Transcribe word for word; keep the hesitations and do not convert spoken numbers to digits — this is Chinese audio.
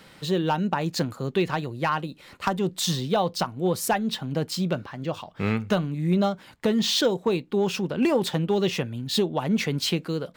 是蓝白整合对他有压力，他就只要掌握三成的基本盘就好，嗯，等于呢跟社会多数的六成多的选民是完全切割的。